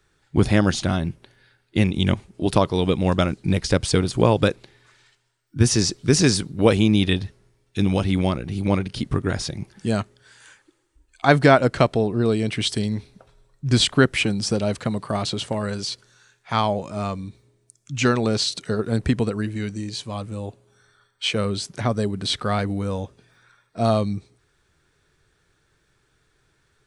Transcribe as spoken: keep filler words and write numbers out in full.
with Hammerstein. In, you know, we'll talk a little bit more about it next episode as well, but this is this is what he needed and what he wanted. He wanted to keep progressing. Yeah. I've got a couple really interesting descriptions that I've come across as far as how um, journalists or and people that review these vaudeville shows, how they would describe Will. Um,